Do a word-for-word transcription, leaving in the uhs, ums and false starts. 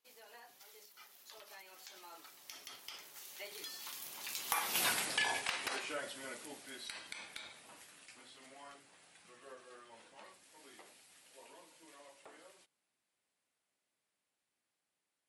Shanks, we're going to cook this with some wine for a very, very long time. Probably, what, around two and a half, three hours?